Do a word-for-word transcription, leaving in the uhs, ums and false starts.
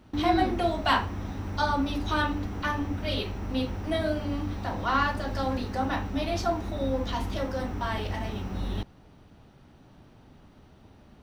ให้มันดูแบบเออมีความอังกฤษนิดนึงแต่ว่าจะเกาหลีก็แบบไม่ได้ชมพูพาสเทลเกินไปอะไรอย่างนี้